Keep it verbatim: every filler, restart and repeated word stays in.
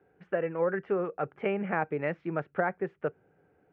that in order to obtain happiness, you must practice the